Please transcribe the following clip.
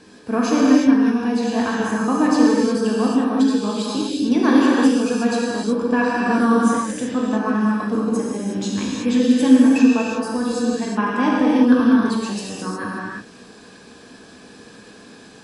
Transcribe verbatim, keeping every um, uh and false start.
Proszę jednak pamiętać, że aby zachować jego zdrowotne właściwości, nie należy go spożywać w produktach gorących czy poddawanych obróbce termicznej. Jeżeli chcemy na przykład posłodzić nim herbatę, powinna ona być prześledzona.